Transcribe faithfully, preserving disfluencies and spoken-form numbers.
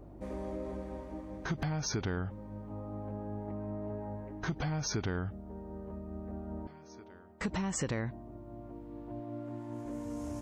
capacitor, capacitor, capacitor.